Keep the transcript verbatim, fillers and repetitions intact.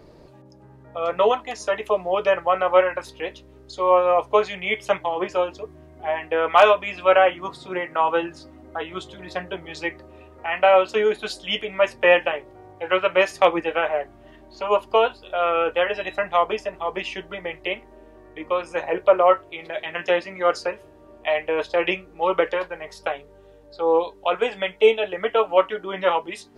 Uh, no one can study for more than one hour at a stretch. So uh, of course you need some hobbies also. And uh, my hobbies were I used to read novels, I used to listen to music, and I also used to sleep in my spare time. That was the best hobby that I had. So of course uh, there is a different hobbies, and hobbies should be maintained because they help a lot in uh, energizing yourself and uh, studying more better the next time. So always maintain a limit of what you do in your hobbies.